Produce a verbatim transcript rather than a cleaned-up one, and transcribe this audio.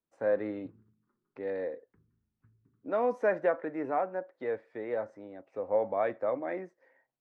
série que é não serve de aprendizado, né, porque é feia, assim, a pessoa roubar e tal, mas